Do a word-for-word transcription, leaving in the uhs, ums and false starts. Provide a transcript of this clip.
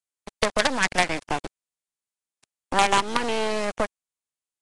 కూడా మాట్లాడేది కాదు. వాళ్ళ అమ్మని